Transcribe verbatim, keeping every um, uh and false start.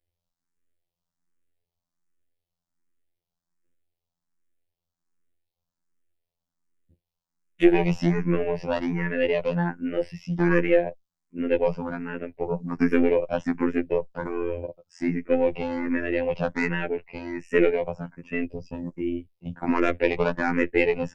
Yo creo que sí, me sumaría, me daría pena. No sé si yo lo haría, no te puedo asegurar nada tampoco, no estoy seguro al cien por ciento, pero sí, como que me daría mucha pena porque sé lo que va a pasar, ¿cachai? Entonces, y, y como la película te va a meter en ese